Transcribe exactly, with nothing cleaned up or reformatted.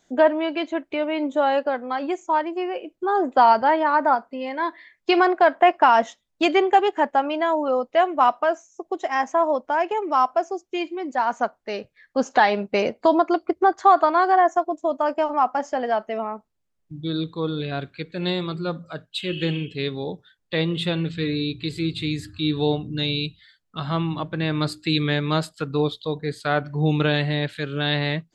गर्मियों की छुट्टियों में एंजॉय करना, ये सारी चीजें इतना ज्यादा याद आती है ना कि मन करता है काश ये दिन कभी खत्म ही ना हुए होते, हम वापस कुछ ऐसा होता है कि हम वापस उस चीज में जा सकते उस टाइम पे, तो मतलब कितना अच्छा होता ना अगर ऐसा कुछ होता कि हम वापस चले जाते वहां। बिल्कुल यार, कितने मतलब अच्छे दिन थे वो। टेंशन फ्री, किसी चीज की वो नहीं। हम अपने मस्ती में मस्त दोस्तों के साथ घूम रहे हैं, फिर रहे हैं।